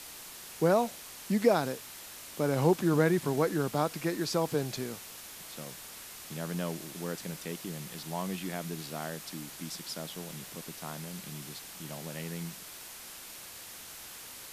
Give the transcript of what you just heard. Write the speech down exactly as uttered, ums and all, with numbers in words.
well, you got it. But I hope you're ready for what you're about to get yourself into. So you never know where it's going to take you. And as long as you have the desire to be successful and you put the time in and you just you don't let anything